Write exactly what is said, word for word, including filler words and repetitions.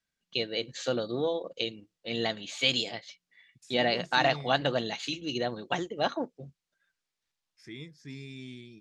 que en solo dúo en, en la miseria. Así. Y ahora, sí, ahora sí. jugando con la Sylvie quedamos igual debajo. Po. Sí, sí.